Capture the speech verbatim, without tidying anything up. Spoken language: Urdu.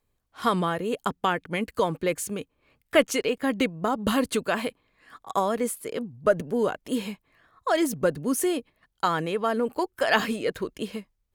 ہمارے اپارٹمنٹ کمپلیکس میں کچرے کا ڈبہ بھر چکا ہے اور اس سے بدبو آتی ہے اور اس بدبو سے آنے والوں کو کراہیت ہوتی ہے۔